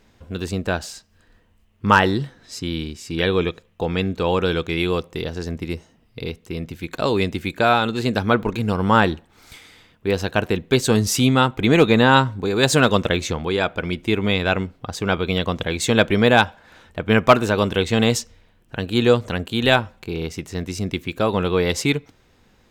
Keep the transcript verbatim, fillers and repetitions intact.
no te sientas mal si, si algo de lo que comento ahora, de lo que digo, te hace sentir este, identificado o identificada. No te sientas mal porque es normal. Voy a sacarte el peso encima. Primero que nada, voy a, voy a hacer una contradicción. Voy a permitirme dar, hacer una pequeña contradicción. La primera, la primera parte de esa contradicción es: tranquilo, tranquila, que si te sentís identificado con lo que voy a decir,